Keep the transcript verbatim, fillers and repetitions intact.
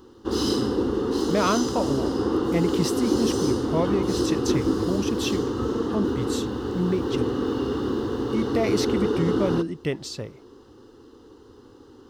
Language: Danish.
Med andre ord, Anne-Kristine skulle påvirkes til at tale positivt om Bitz i medierne. I dag skal vi dybere ned i den sag.